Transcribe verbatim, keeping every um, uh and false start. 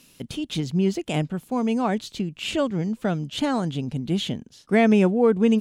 It teaches music and performing arts to children from challenging conditions. Grammy Award-winning